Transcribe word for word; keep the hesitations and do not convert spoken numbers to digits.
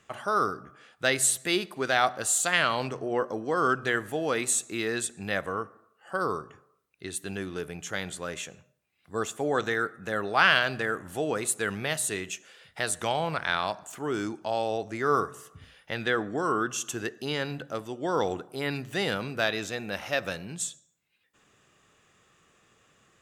heard. They speak without a sound or a word. Their voice is never heard, is the New Living Translation. Verse four, their, their line, their voice, their message has gone out through all the earth, and their words to the end of the world. In them, that is in the heavens,